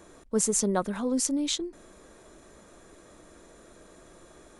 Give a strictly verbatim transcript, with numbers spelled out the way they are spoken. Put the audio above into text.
Was this another hallucination?